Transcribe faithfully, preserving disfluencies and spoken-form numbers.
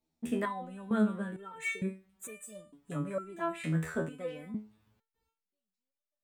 题呢，我们又问了问吕老师，最近有没有遇到什么特别的人？